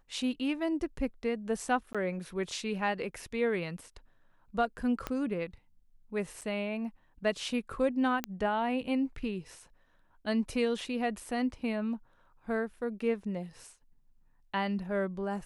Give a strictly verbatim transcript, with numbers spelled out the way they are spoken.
She even depicted the sufferings which she had experienced, but concluded with saying that she could not die in peace until she had sent him her forgiveness and her blessing.